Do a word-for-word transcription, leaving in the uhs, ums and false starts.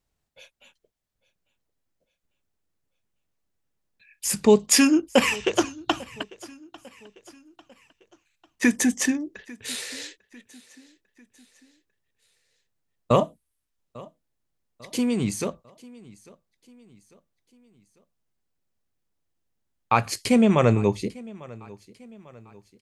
스포츠? 트트트? 어? 치킨이 있어? 아, 치케맨 말하는 거 혹시?